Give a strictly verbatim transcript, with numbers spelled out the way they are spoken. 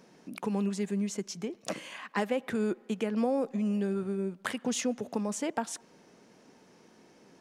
comment nous est venue cette idée, avec euh, également une euh, précaution pour commencer, parce que